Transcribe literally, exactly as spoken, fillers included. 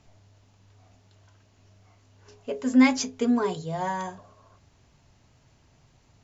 это значит ты моя